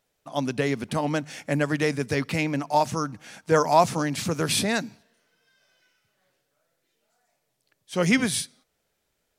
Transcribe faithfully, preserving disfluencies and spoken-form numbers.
on the Day of Atonement and every day that they came and offered their offerings for their sin. So he was